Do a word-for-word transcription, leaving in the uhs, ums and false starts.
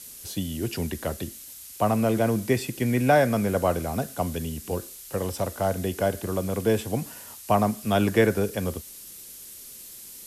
CEO ചൂണ്ടിക്കാട്ടി. പണം നൽകാൻ ഉദ്ദേശിക്കുന്നില്ല എന്ന നിലപാടിലാണ് കമ്പനി ഇപ്പോൾ. ഫെഡറൽ സർക്കാരിൻ്റെ ഇക്കാര്യത്തിലുള്ള നിർദ്ദേശവും പണം നൽകരുത് എന്നത്